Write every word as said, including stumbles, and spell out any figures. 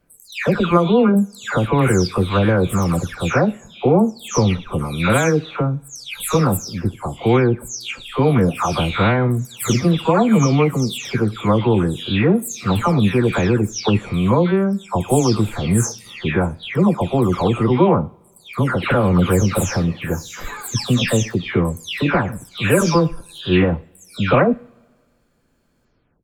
Это глаголы, которые позволяют нам рассказать о том, что нам нравится, что нас беспокоит, что мы обожаем. Другими словами, мы можем через глаголы «ле» на самом деле поверить очень многое по поводу самих себя, ну, по поводу кого-то другого. Ну, как правило, мы говорим про сами себя. Итак, вербус «ле». Давайте